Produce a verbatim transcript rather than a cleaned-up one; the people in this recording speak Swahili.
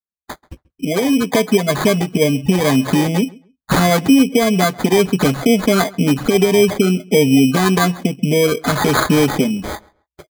Wengi kati ya mashabiki wa mpira nchini hawajui kwamba kirefu cha FIFA ni Federation of Uganda Football Association.